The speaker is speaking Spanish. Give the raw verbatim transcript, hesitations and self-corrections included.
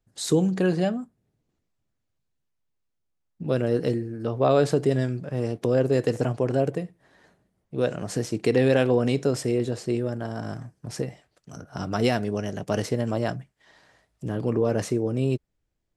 Zoom creo que se llama. Bueno, el- el- los vagos esos tienen eh, el poder de teletransportarte. Y bueno, no sé si querés ver algo bonito, si ellos se iban a, no sé, a, a Miami, bueno, aparecían en Miami, en algún lugar así bonito.